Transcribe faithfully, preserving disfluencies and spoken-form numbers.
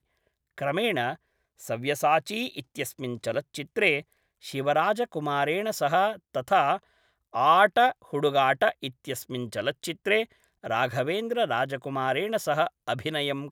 क्रमेण, सव्यसाची इत्यस्मिन् चलच्चित्रे शिवराजकुमारेण सह तथा आट हुडुगाट इत्यस्मिन् चलच्चित्रे राघवेन्द्रराजकुमारेण सह अभिनयं कृतवान्।